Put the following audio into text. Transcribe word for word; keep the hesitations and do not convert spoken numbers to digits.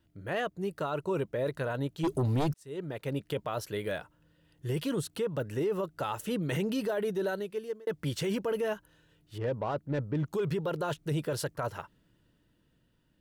मैं अपनी कार को रिपेयर कराने की उम्मीद से मैकेनिक के पास ले गया, लेकिन उसके बदले वह काफी महंगी गाड़ी दिलाने के लिए मेरे पीछे ही पड़ गया। यह बात मैं बिल्कुल भी बर्दाश्त नहीं कर सकता था।